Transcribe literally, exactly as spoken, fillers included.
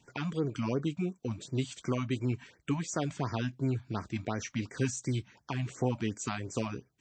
anderen Gläubigen und Nichtgläubigen durch sein Verhalten nach dem Beispiel Christi ein Vorbild sein soll.